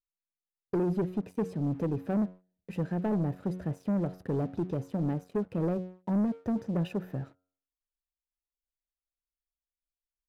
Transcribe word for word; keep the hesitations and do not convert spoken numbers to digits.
Les yeux fixés sur mon téléphone, je ravale ma frustration lorsque l'application m'assure qu'elle est en attente d'un chauffeur.